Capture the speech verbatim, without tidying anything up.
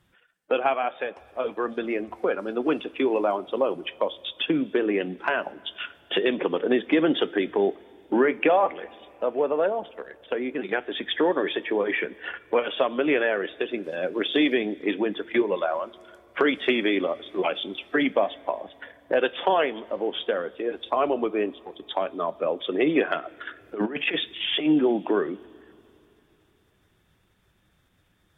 that have assets over a million quid. I mean, the winter fuel allowance alone, which costs two billion pounds to implement and is given to people regardless of whether they asked for it. So you, can, you have this extraordinary situation where some millionaire is sitting there receiving his winter fuel allowance, free T V license, free bus pass, at a time of austerity, at a time when we're being told to tighten our belts. And here you have the richest single group